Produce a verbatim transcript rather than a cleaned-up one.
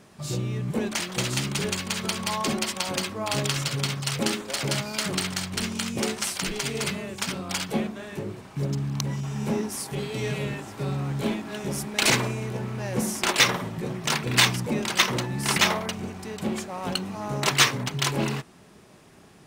She had written, she written them on a typewriter. He is forgiven, he is forgiven. He's made a mess of good that he was given, and he's sorry he didn't try hard.